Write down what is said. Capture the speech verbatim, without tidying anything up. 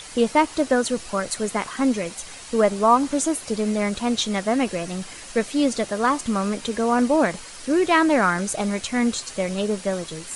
The effect of those reports was that hundreds, who had long persisted in their intention of emigrating, refused at the last moment to go on board, threw down their arms, and returned to their native villages.